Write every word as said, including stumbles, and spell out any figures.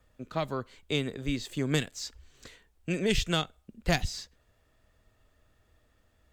cover in these few minutes. Mishnah Tes.